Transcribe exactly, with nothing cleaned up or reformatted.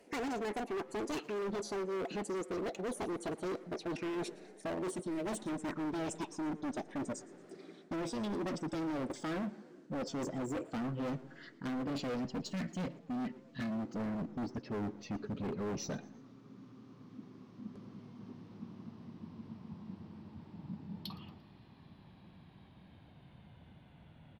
Hi, my name is Martin from Up Georgia, and I'm here to show you how to use the Wick Reset utility, which we have for resetting your race counter on various Epson inkjet printers. Now, assuming that you've actually downloaded the file, which is a zip file here, and we're going to show you how to extract it and um, use the tool to complete a reset.